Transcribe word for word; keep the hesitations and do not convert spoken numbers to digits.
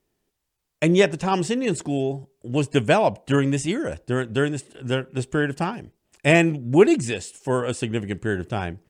And yet the Thomas Indian School was developed during this era, during, during this, this period of time, and would exist for a significant period of time.